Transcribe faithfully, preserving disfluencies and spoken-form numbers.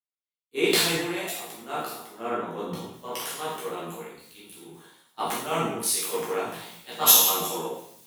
এই ঠাইবোৰে আপোনাক আপোনাৰ লগত তৎক্ষণাত প্ৰদান কৰে, কিন্তু আপোনাৰ মুঠ চেকৰ পৰা এটা শতাংশ ল'ব।